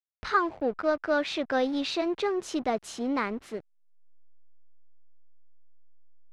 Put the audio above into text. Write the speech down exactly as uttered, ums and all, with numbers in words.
胖虎哥哥是个一身正气的奇男子。